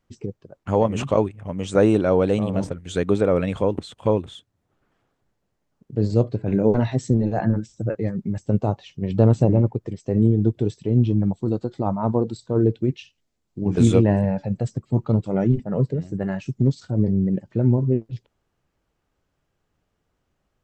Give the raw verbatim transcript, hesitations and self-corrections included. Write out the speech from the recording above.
سكريبت بقى، هو مش فاهمني؟ قوي، هو مش زي الاولاني اه مثلا، مش زي الجزء الاولاني خالص خالص. بالظبط. فاللي هو انا حاسس ان لا، انا مست... يعني ما استمتعتش. مش ده مثلا اللي انا مم. كنت مستنيه من دكتور سترينج، ان المفروض هتطلع معاه برضه سكارلت ويتش وفي بالظبط. فانتاستيك فور كانوا طالعين. فانا قلت بس مم. ده انا هشوف نسخه من من افلام مارفل